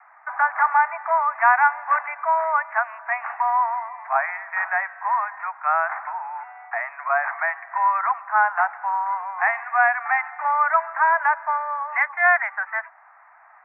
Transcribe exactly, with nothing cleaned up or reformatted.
Tal chamani ko yarang boni ko chang peng bo wildlife ko chukat bo environment ko rong thalat bo environment ko rong thalat bo natural resources